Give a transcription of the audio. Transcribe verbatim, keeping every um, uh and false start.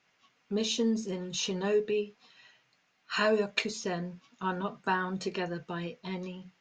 Missions in Shinobi Hyakusen are not bound together by any